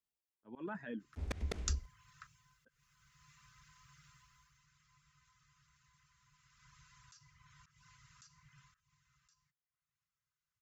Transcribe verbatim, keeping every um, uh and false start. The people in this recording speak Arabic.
طب والله حلو.